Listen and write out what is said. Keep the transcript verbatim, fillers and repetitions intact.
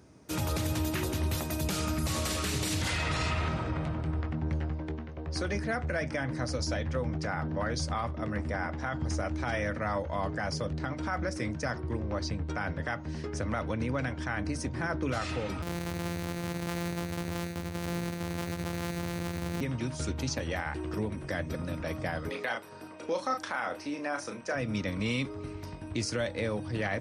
สวัสดีครับรายการข่าวสดสายตรงจาก Voice of America ภาคภาษาไทยเราออกอากาศสดทั้งภาพและเสียงจากกรุงวอชิงตันนะครับสำหรับวันนี้วันอังคารที่สิบห้าตุลาคมเยี่ยมยุทธสุทธิชยาร่วมกันดำเนินรายการวันนี้ครับหัวข้อข่าวที่น่าสนใจมีดังนี้อิสราเอลขยาย